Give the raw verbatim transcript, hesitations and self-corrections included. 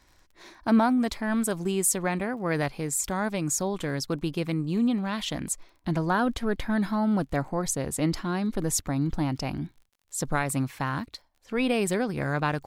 Among the terms of Lee's surrender were that his starving soldiers would be given Union rations and allowed to return home with their horses in time for the spring planting. Surprising fact, three days earlier, about a